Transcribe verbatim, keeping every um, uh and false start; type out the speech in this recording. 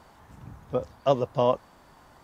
but other part